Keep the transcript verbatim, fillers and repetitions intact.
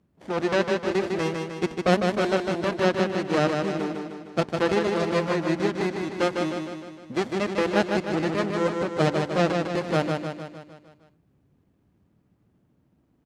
Florida ਦੇ police ਨੇ ਇੱਕ ਪੰਜ ਸਾਲਾ ਸੁੰਦਰ ਵਿਦਿਆਰਥੀ ਨੂੰ ਤਸਕਰੀ ਲਗਾਉਂਦੇ ਹੋਏ ਵੀਡੀਓ ਟੇਪ ਕੀਤਾ ਸੀ, ਜਿਸ ਨੇ ਪਹਿਲਾਂ ਇੱਕ ਬੁਲੇਟਿਨ ਬੋਰਡ ਤੋਂ ਕਾਗਜ਼ ਭਰ ਦਿੱਤੇ ਸਨ।